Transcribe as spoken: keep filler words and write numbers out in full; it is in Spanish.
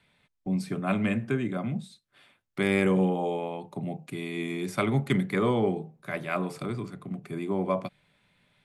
funcionalmente, digamos, pero como que es algo que me quedo callado, ¿sabes? O sea, como que digo, va a pasar.